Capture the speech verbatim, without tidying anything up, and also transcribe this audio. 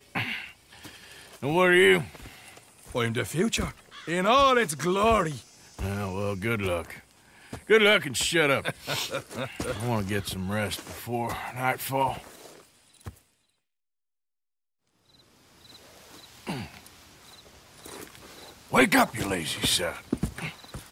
And what are you? I'm the future, in all its glory. Oh, well, good luck. Good luck and shut up. I want to get some rest before nightfall. Wake up, you lazy sod.